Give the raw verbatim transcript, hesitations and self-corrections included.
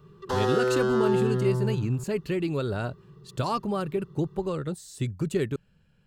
నిర్లక్ష్యపు మనుషులు చేసిన ఇన్సైడ్ ట్రేడింగ్ వల్ల స్టాక్ మార్కెట్ కుప్పకూలడం సిగ్గుచేటు.